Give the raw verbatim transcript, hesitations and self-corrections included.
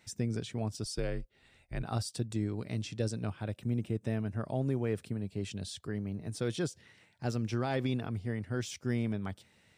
things that she wants to say and us to do, and she doesn't know how to communicate them, and her only way of communication is screaming. And so it's just, as I'm driving, I'm hearing her scream, and my